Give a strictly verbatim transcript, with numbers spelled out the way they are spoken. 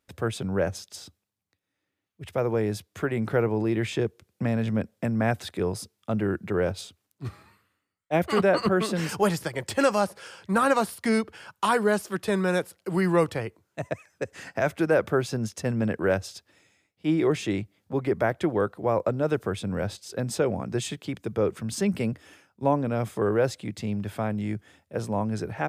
the person rests, which, by the way, is pretty incredible leadership, management, and math skills under duress. After that person's... Wait a second. Ten of us, nine of us scoop. I rest for ten minutes. We rotate. After that person's ten-minute rest, he or she will get back to work while another person rests, and so on. This should keep the boat from sinking long enough for a rescue team to find you as long as it happens.